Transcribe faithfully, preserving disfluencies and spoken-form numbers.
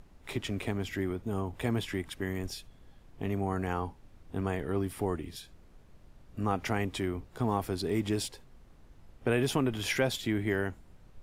kitchen chemistry with no chemistry experience anymore now in my early forties. I'm not trying to come off as ageist, but I just wanted to stress to you here